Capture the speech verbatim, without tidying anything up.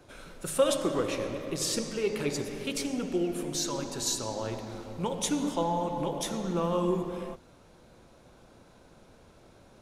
The first progression is simply a case of hitting the ball from side to side, not too hard, not too low.